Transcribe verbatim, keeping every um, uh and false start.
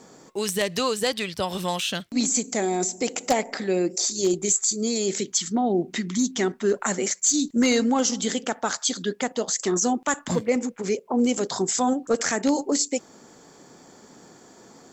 Aux ados, aux adultes en revanche. Oui, c'est un spectacle qui est destiné effectivement au public un peu averti. Mais moi, je dirais qu'à partir de quatorze quinze ans, pas de problème, vous pouvez emmener votre enfant, votre ado au spectacle.